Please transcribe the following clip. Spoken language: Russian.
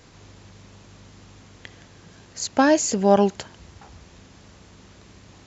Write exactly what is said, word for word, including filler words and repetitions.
спайс ворлд